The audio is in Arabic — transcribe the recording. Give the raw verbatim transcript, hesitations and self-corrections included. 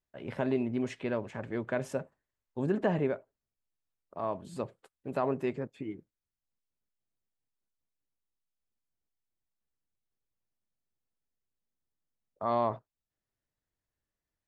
يخلي ان دي مشكله ومش عارف ايه وكارثه. وفضلت اهري بقى. اه بالظبط. انت عملت ايه؟ كانت في ايه؟ اه.